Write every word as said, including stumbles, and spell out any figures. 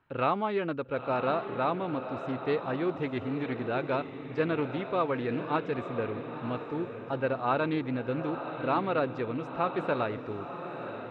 ರಾಮಾಯಣದ ಪ್ರಕಾರ, ರಾಮ ಮತ್ತು ಸೀತೆ ಅಯೋಧ್ಯೆಗೆ ಹಿಂದಿರುಗಿದಾಗ ಜನರು ದೀಪಾವಳಿಯನ್ನು ಆಚರಿಸಿದರು ಮತ್ತು ಅದರ ಆರನೇ ದಿನದಂದು ರಾಮರಾಜ್ಯವನ್ನು ಸ್ಥಾಪಿಸಲಾಯಿತು.